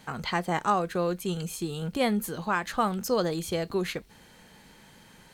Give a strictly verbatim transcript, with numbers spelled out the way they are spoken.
他在澳洲进行电子化创作的一些故事。